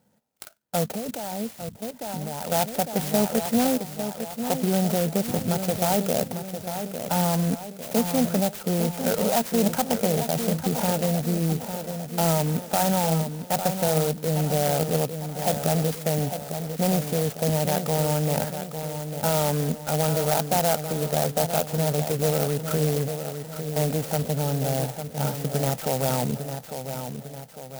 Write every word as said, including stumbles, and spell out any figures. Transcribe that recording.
Okay guys, okay guys, that wraps up the show for tonight. Hope you enjoyed this as much as I did. Um, stay tuned for next week, or actually in a couple days I should be having the um, final episode in the little Ted Gunderson mini-series thing I got going on there. Um, I wanted to wrap that up for you guys. I thought tonight I did a little reprieve and do something on the uh, supernatural realm.